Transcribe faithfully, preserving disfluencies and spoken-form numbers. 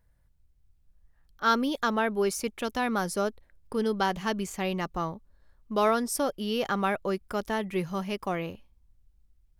আমি আমাৰ বৈচিত্ৰ্যতাৰ মাজত কোনো বাধা বিচাৰি নাপাওঁ, বৰঞ্চ ইয়ে আমাৰ ঐক্যতা দৃঢ়হে কৰে।